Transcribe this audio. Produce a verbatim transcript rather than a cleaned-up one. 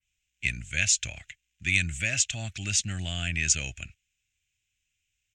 InvestTalk. The InvestTalk listener line is open.